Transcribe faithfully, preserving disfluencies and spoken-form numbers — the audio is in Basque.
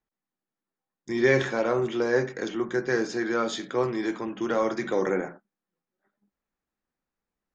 Nire jaraunsleek ez lukete ezer irabaziko nire kontura hortik aurrera.